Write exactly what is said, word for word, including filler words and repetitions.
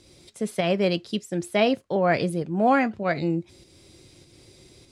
to say that it keeps them safe, or is it more important